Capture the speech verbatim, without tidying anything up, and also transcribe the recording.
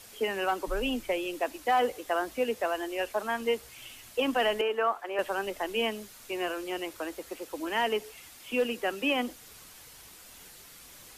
hicieron el Banco Provincia, ahí en Capital, estaban Scioli, estaban Aníbal Fernández. En paralelo, Aníbal Fernández también tiene reuniones con estos jefes comunales, Scioli también.